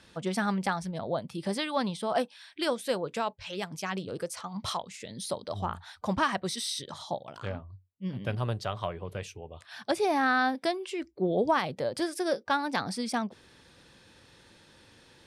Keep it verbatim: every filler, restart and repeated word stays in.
我觉得像他们这样是没有问题。可是如果你说哎，六岁我就要培养家里有一个长跑选手的话、嗯、恐怕还不是时候啦。对啊，嗯，等他们长好以后再说吧。而且啊，根据国外的，就是这个刚刚讲的是像